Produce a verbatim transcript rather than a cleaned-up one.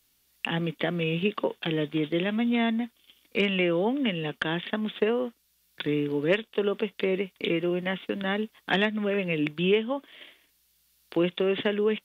a mitad México a las diez de la mañana, en León, en la Casa Museo Rigoberto López Pérez, héroe nacional, a las nueve en el viejo puesto de salud